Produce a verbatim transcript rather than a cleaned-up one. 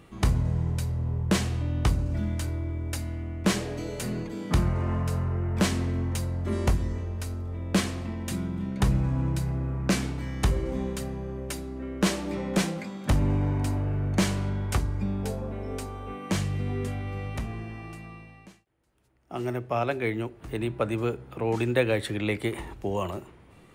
അങ്ങനെ പാലം കഴിഞ്ഞു. ഇനി പതിവ് റോഡിൻ്റെ കാഴ്ചകളിലേക്ക് പോവാണ്.